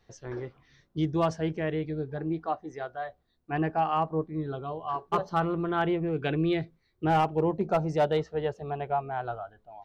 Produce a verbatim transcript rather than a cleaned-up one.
होंगे जी। दुआ सही कह रही है क्योंकि गर्मी काफ़ी ज़्यादा है। मैंने कहा आप रोटी नहीं लगाओ, आप आप सालन बना रही हो क्योंकि गर्मी है, मैं आपको रोटी काफ़ी ज़्यादा इस वजह से मैंने कहा मैं लगा देता हूँ।